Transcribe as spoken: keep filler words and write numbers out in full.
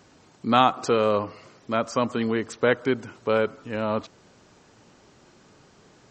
not uh, not something we expected, but you know.